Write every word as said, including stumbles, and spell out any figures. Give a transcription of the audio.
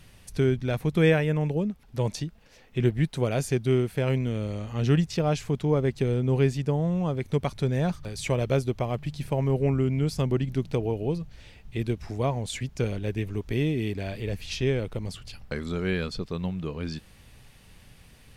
de la photo aérienne en drone d'Anti. Et le but, voilà, c'est de faire une, euh, un joli tirage photo avec euh, nos résidents, avec nos partenaires, euh, sur la base de parapluies qui formeront le nœud symbolique d'Octobre Rose, et de pouvoir ensuite euh, la développer et, la, et l'afficher euh, comme un soutien. Et vous avez un certain nombre de résidents